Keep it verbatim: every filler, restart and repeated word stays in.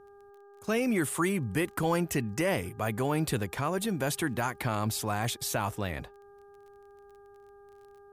Claim your free Bitcoin today by going to the college investor dot com slash Southland.